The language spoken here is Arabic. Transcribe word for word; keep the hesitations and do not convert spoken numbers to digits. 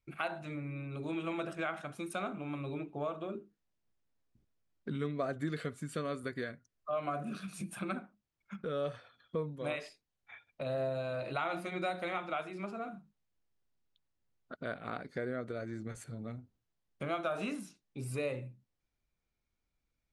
حد من النجوم اللي هم داخلين على خمسين سنة، اللي هم النجوم الكبار دول. اللي هم معديين ل خمسين سنة قصدك يعني؟ اه، معدي خمسين سنة. اه. هم. ماشي. آه اللي عمل الفيلم ده كريم عبد العزيز مثلا. آه، كريم عبد العزيز مثلا، اه. كريم عبد العزيز ازاي؟